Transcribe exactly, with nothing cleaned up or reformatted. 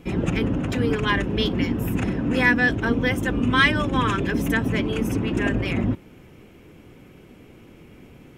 and, and doing a lot of maintenance. We have a, a list a mile long of stuff that needs to be done there.